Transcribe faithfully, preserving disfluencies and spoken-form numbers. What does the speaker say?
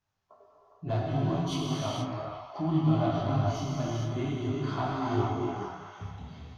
La Biwa Chikra coule dans la municipalité de Kragujevac.